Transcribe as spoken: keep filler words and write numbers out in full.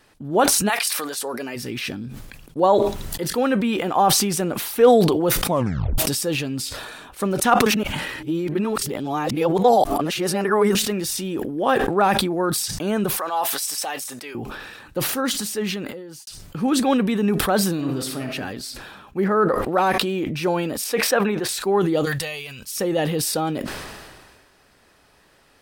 What's next for this organization? Well, it's going to be an offseason filled with decisions. From the top of the interesting to see what Rocky Wirtz and the front office decides to do. The first decision is who's going to be the new president of this franchise. We heard Rocky join six seventy The Score the other day and say that his son